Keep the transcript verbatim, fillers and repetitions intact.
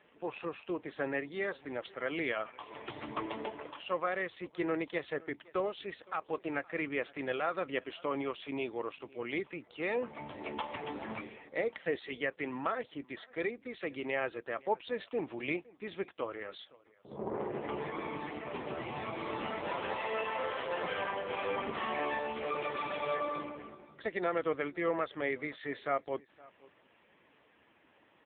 ποσοστού της ανεργίας στην Αυστραλία. Σοβαρές οι κοινωνικές επιπτώσεις από την ακρίβεια στην Ελλάδα, διαπιστώνει ο συνήγορος του πολίτη, και έκθεση για την μάχη της Κρήτης εγκαινιάζεται απόψε στην Βουλή της Βικτόριας. Ξεκινάμε το δελτίο μας με ειδήσεις από